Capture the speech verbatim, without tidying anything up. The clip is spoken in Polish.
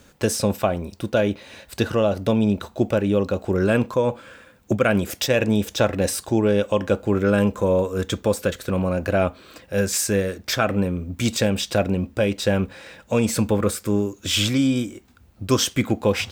też są fajni. Tutaj w tych rolach Dominik Cooper i Olga Kurylenko, ubrani w czerni, w czarne skóry. Olga Kurylenko, czy postać, którą ona gra, z czarnym biczem, z czarnym pejczem. Oni są po prostu źli do szpiku kości.